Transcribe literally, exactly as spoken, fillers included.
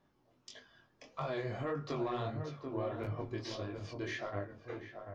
I heard the land where the hobbits live, the Shire.